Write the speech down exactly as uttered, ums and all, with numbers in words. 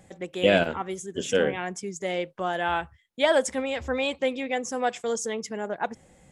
the game. Yeah, obviously this is sure. going on on Tuesday, but uh, yeah, that's going to be it for me. Thank you again so much for listening to another episode.